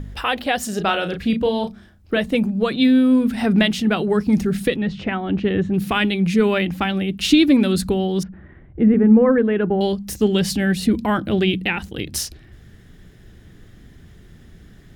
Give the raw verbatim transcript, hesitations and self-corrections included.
Podcast is about other people, but I think what you have mentioned about working through fitness challenges and finding joy and finally achieving those goals is even more relatable to the listeners who aren't elite athletes.